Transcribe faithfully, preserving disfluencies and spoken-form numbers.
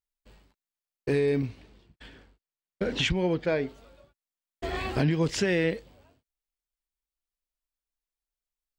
תשמעו רבותיי, אני רוצה